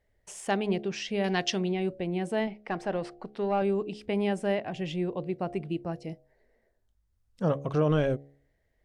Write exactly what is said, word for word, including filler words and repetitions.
Sami netušia, na čo míňajú peniaze, kam sa rozkotúľajú ich peniaze a že žijú od výplaty k výplate. Áno, akože ono je